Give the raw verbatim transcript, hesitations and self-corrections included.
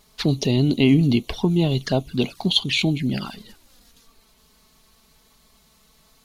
fontaine est une des premières étapes de la construction du Mirail.